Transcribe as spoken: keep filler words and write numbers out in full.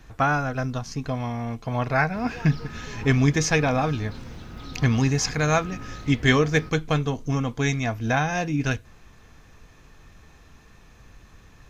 hablando así como, como raro, es muy desagradable. Es muy desagradable y peor después cuando uno no puede ni hablar y